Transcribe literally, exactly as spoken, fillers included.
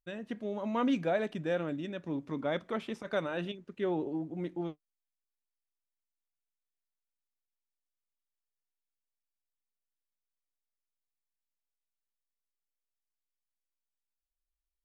né? Tipo, uma, uma migalha que deram ali, né, pro, pro Gaia, porque eu achei sacanagem, porque o, o, o,